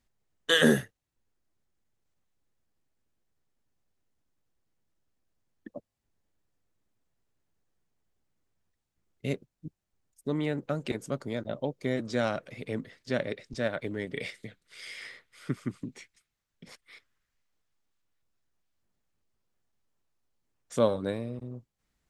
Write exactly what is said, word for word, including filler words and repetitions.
え、宇都宮案件、つばくんやな。OK、じゃあ、え、じゃあ、えじゃあ エムエー で。そうね。